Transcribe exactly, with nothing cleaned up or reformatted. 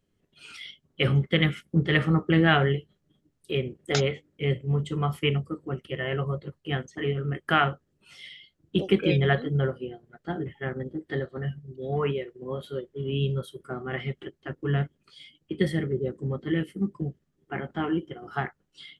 Es un, teléf- un teléfono plegable en tres, es mucho más fino que cualquiera de los otros que han salido al mercado y que Ok. tiene la tecnología de una tablet. Realmente el teléfono es muy hermoso, es divino, su cámara es espectacular y te serviría como teléfono, como para tablet y trabajar.